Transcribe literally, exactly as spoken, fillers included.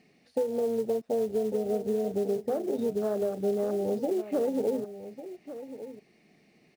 Seulement mes enfants viennent de revenir de l'école et je dois leur donner à manger.